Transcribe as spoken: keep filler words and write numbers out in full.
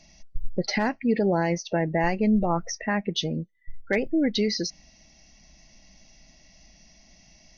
The tap utilized by bag-in-box packaging greatly reduces